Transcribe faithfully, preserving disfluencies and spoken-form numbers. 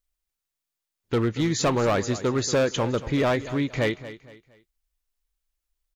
The review summarizes the research on the P I three K.